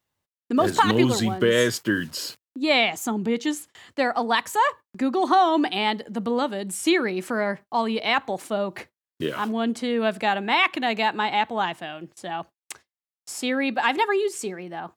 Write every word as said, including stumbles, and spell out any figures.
The most As popular nosy ones. bastards. Yeah, some bitches. They're Alexa, Google Home, and the beloved Siri for all you Apple folk. Yeah. I'm one too. I've got a Mac and I got my Apple iPhone. So Siri, but I've never used Siri though.